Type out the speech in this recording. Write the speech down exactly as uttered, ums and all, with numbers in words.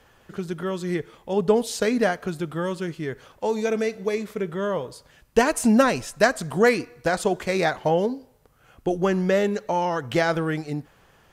because the girls are here. Oh, don't say that because the girls are here. Oh, you got to make way for the girls. That's nice. That's great. That's okay at home. But when men are gathering in